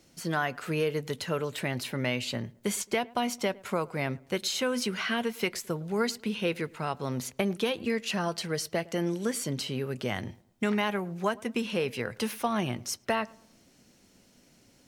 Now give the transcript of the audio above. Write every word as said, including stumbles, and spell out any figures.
and I created the Total Transformation, the step-by-step program that shows you how to fix the worst behavior problems and get your child to respect and listen to you again. No matter what the behavior, defiance, back